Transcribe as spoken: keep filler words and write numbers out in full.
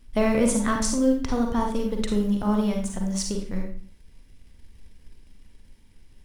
There is an absolute telepathy between the audience and the speaker.